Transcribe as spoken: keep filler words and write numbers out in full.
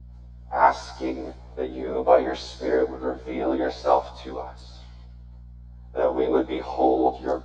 asking that you, by your Spirit, would reveal yourself to us, that we would behold your